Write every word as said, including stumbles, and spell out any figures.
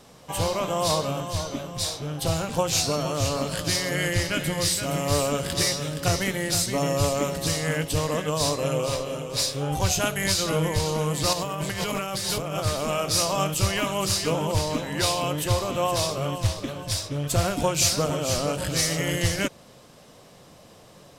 تو رو دارم ته خوشبختی نه تو سختی غمی نیست وقتی تو رو دارم خوشم این روزا میدونم فردا توی اون دنیا تو رو دارم ته خوشبختی